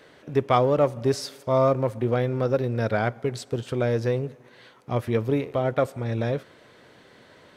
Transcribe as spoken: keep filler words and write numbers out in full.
The power of this form of Divine Mother in a rapid spiritualizing of every part of my life